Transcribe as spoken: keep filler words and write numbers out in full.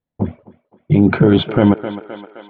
incurs permanent